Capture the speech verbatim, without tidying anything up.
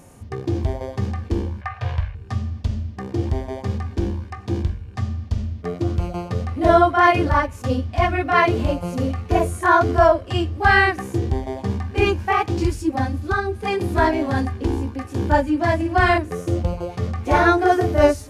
Nobody likes me, everybody hates me. Guess I'll go eat worms. Big, fat, juicy ones, long, thin, slimy ones, itsy bitsy, fuzzy, wuzzy worms. Down goes the first